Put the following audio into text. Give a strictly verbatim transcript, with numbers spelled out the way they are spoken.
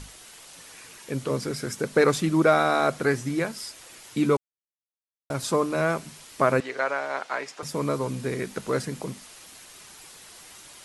Entonces, este, pero sí dura tres días y luego la zona para llegar a, a esta zona donde te puedes encontrar